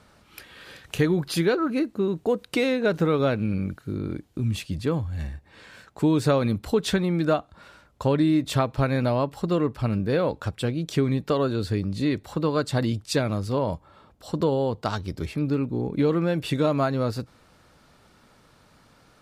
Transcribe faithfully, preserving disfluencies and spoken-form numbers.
개국지가 그게 그 꽃게가 들어간 그 음식이죠. 예. 구오사오님 포천입니다. 거리 좌판에 나와 포도를 파는데요. 갑자기 기온이 떨어져서인지 포도가 잘 익지 않아서 포도 따기도 힘들고 여름엔 비가 많이 와서